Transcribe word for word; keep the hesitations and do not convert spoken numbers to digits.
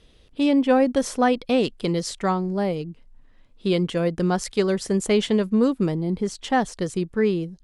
He enjoyed the slight ache in his strong leg. He enjoyed the muscular sensation of movement in his chest as he breathed.